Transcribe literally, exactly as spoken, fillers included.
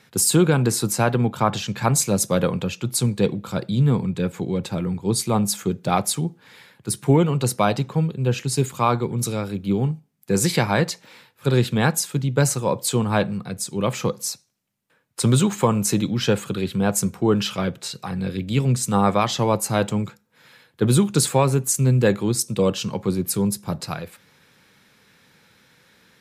Das Zögern des sozialdemokratischen Kanzlers bei der Unterstützung der Ukraine und der Verurteilung Russlands führt dazu, dass Polen und das Baltikum in der Schlüsselfrage unserer Region, der Sicherheit, Friedrich Merz für die bessere Option halten als Olaf Scholz. Zum Besuch von C D U-Chef Friedrich Merz in Polen schreibt eine regierungsnahe Warschauer Zeitung: Der Besuch des Vorsitzenden der größten deutschen Oppositionspartei